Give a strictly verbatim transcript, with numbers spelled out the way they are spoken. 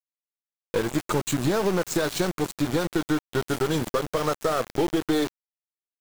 Elle dit, quand tu viens remercier Hachem pour ce qu'il vient de te, de te donner une bonne parnassa, un beau bébé,